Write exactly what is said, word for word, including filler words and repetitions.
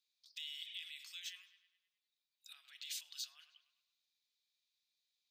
The ambient occlusion uh, by default is on.